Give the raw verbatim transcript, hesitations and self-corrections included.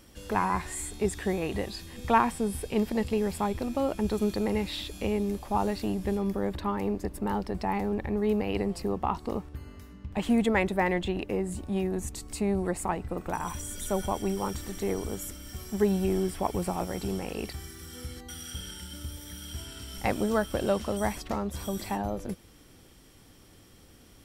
Glass is created. Glass is infinitely recyclable and doesn't diminish in quality the number of times it's melted down and remade into a bottle. A huge amount of energy is used to recycle glass, so what we wanted to do was reuse what was already made. And we work with local restaurants, hotels and